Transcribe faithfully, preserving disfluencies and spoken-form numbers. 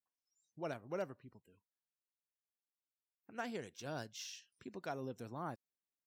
Whatever, whatever people do. I'm not here to judge. People got to live their lives.